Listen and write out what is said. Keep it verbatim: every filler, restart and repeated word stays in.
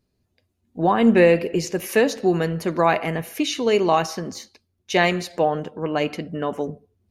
Weinberg is the first woman to write an officially licensed James Bond-related novel.